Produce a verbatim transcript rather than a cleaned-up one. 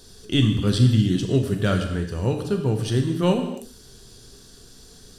in Brazilië is ongeveer duizend meter hoogte boven zeeniveau.